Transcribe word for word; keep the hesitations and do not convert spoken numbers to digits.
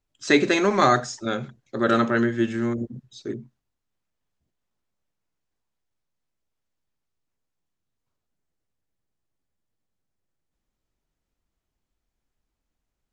Sei que tem no Max, né? Agora na Prime Video, não sei.